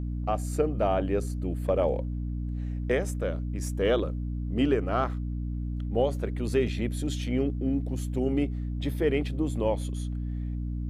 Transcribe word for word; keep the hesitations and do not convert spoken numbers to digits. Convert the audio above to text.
as sandálias do faraó. Esta estela milenar mostra que os egípcios tinham um costume diferente dos nossos.